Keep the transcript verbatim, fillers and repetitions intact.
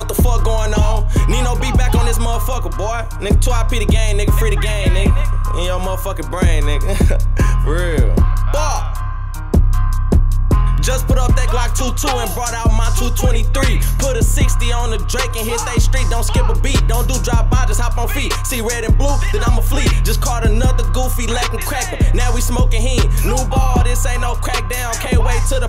What the fuck going on? Nino be back on this motherfucker, boy. Nigga, two I P the game, nigga, free the game, nigga. In your motherfucking brain, nigga. For real. Fuck. Just put up that Glock two two and brought out my two twenty-three. Put a sixty on the Drake and hit they street. Don't skip a beat, don't do drop by, just hop on feet. See red and blue, then I'ma flee. Just caught another goofy lacking cracker. Now we smoking hen. New ball, this ain't no crackdown. Can't wait till the